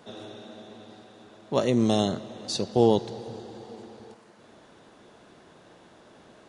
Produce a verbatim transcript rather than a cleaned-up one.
وإما سقوط